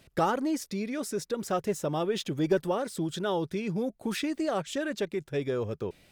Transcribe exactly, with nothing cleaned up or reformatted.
કારની stereo system સાથે સમાવિષ્ટ વિગતવાર સૂચનાઓથી હું ખુશીથી આશ્ચર્યચકિત થઈ ગયો હતો.